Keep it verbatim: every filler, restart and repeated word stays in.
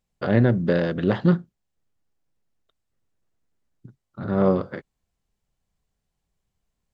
عنب باللحمة. اه.